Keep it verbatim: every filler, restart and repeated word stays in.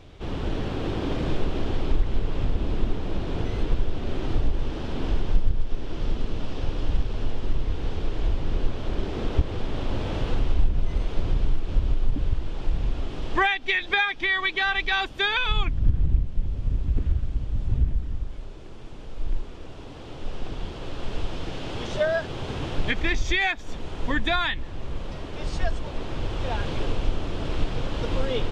Brett, get back here, we gotta go soon! You sure? If this shifts, we're done. If this shifts, we'll get out of here. The Marine.